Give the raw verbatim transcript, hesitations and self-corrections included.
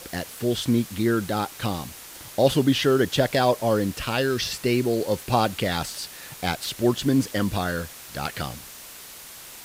at full sneak gear dot com. Also be sure to check out our entire stable of podcasts at sportsmans empire dot com.